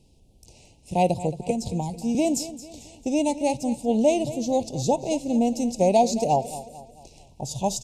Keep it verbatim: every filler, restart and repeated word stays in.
Vrijdag wordt bekendgemaakt wie wint. De winnaar krijgt een volledig verzorgd Z A P-evenement in tweeduizend elf. Als gast